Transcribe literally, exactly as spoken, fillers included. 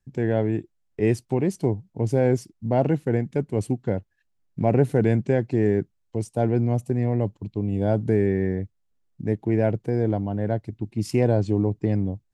Fíjate, Gaby, es por esto, o sea, es, va referente a tu azúcar, va referente a que pues tal vez no has tenido la oportunidad de, de cuidarte de la manera que tú quisieras, yo lo entiendo.